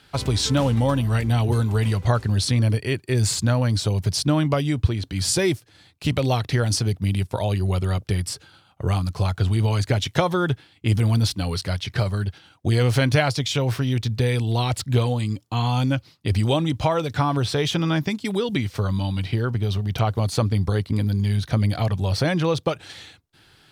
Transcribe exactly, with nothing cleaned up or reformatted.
Possibly snowy morning right now. We're in Radio Park in Racine, and it is snowing. So if it's snowing by you, please be safe. Keep it locked here on Civic Media for all your weather updates around the clock, because we've always got you covered, even when the snow has got you covered. We have a fantastic show for you today. Lots going on. If you want to be part of the conversation, and I think you will be for a moment here, because we'll be talking about something breaking in the news coming out of Los Angeles, but